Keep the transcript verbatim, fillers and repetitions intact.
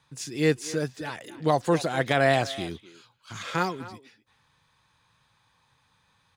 It's it's uh, well. First, I got to ask you, how